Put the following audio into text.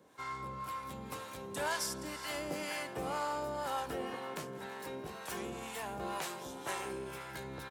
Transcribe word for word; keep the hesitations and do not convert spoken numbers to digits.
Dusty day dawning, three hours late.